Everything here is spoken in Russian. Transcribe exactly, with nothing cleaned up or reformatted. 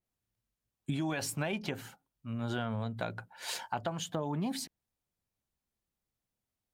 ю эс Native, назовем его так, о том, что у них